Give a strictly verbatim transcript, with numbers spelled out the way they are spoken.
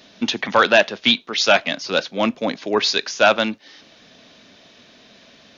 to convert that to feet per second. So that's one point four six seven.